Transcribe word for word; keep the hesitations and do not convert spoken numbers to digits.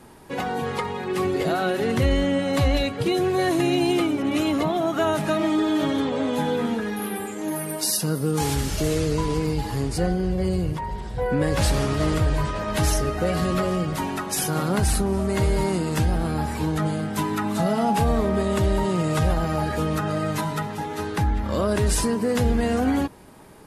प्यार लेकिन नहीं होगा कम, सब उनके हैं जलवे, मैं चलने से पहले सांसों में, आँखों में, ख्वाबों में, यादों में, और इस दिल में उन